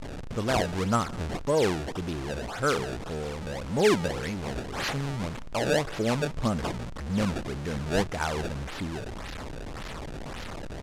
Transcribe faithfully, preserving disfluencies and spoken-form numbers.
The lads were not supposed to be heard, for Mulberry was assumed of all formal punishment commensurate during work hours in the field.